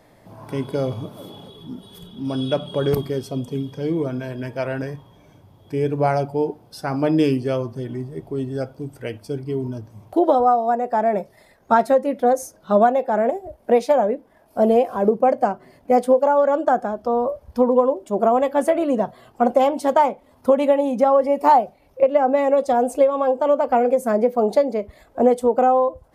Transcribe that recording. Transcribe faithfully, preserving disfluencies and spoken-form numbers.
કંઈક મંડપ પડ્યો કે સમથિંગ થયું અને એને કારણે તેર બાળકો સામાન્ય ઈજાઓ થયેલી છે, કોઈ જાતનું ફ્રેક્ચર કે એવું નથી. ખૂબ હવા હોવાને કારણે પાછળથી ટ્રસ હવાને કારણે પ્રેશર આવ્યું અને આડું પડતા ત્યાં છોકરાઓ રમતા હતા તો થોડું ઘણું છોકરાઓને ખસેડી લીધા, પણ તેમ છતાંય થોડી ઘણી ઈજાઓ જે થાય એટલે અમે એનો ચાન્સ લેવા માંગતા નહોતા, કારણ કે સાંજે ફંક્શન છે અને છોકરાઓ